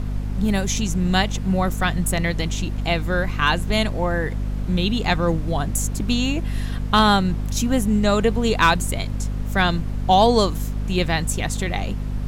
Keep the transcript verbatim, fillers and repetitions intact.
you know, she's much more front and center than she ever has been, or maybe ever wants to be. Um, she was notably absent from all of the events yesterday.